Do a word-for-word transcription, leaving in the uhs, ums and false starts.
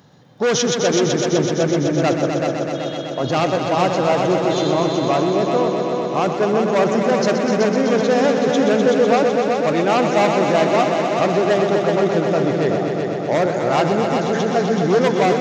कोशिश करिए जिसकी हम करिए निंदा करते। और जहां तक पांच राज्यों के चुनाव की बारी है तो हाथ करने पॉलिसी का छत्तीसगढ़ भी बचे हैं, कुछ ही घंटे के बाद परिणाम साफ हो जाएगा, हर जगह इनको कमल खिलता दिखेगा। और राजनीतिक सुशीलता जो ये लोग बात